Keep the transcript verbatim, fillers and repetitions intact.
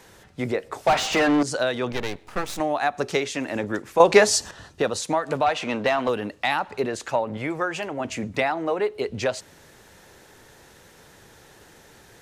You get questions, uh, you'll get a personal application and a group focus. If you have a smart device, you can download an app. It is called YouVersion, and once you download it, it just